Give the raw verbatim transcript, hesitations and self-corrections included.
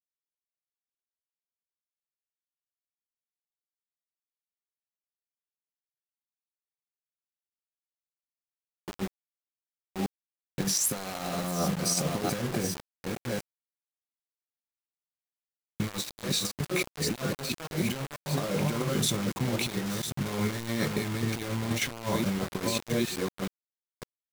Está, está potente. No sé, yo, a ver, yo lo personal como que no me he metido mucho en la poesía y